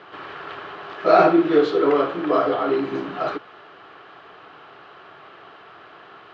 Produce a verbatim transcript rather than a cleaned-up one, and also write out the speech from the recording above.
فأهل صلوات الله عليهم